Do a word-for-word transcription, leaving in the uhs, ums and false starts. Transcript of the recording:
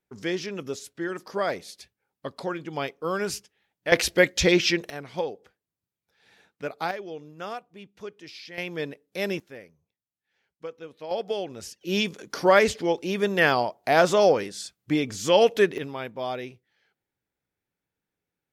vision of the Spirit of Christ, according to my earnest expectation and hope, that I will not be put to shame in anything, but that with all boldness, Christ will even now, as always, be exalted in my body,